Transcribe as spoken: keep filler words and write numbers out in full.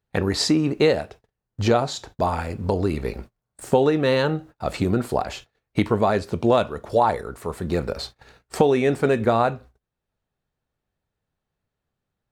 and receive it just by believing. Fully man of human flesh, he provides the blood required for forgiveness. Fully infinite God,